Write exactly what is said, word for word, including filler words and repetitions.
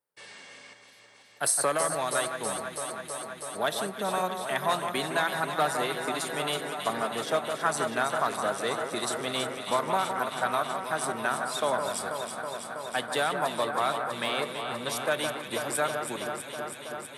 আসসালামু আলাইকুম। ওয়াশিংটনত এখন বিন্না সাত বাজে ত্ৰিশ মিনিট, বাংলাদেশত হাজিনা পাঁচ বাজে ত্ৰিশ মিনিট, বর্মা আরখানত হাজিনা ছয় বাজে। আজ মঙ্গলবার মে উনিশ তারিখ দুই হাজার কুড়ি।